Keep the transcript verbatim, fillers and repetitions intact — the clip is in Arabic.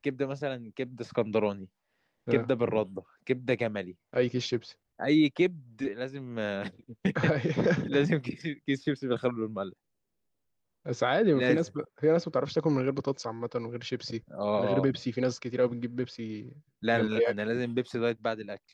كبده مثلا كبده اسكندراني، كبده بالرده، كبده جملي، اي كيس شيبسي، اي كبد لازم لازم كيس شيبسي بالخل والملح. بس عادي، في ناس ب... في ناس ما بتعرفش تاكل من غير بطاطس عامه وغير شيبسي، من غير بيبسي. في ناس كتير قوي بتجيب بيبسي. لا لا انا لازم بيبسي دايت بعد الاكل.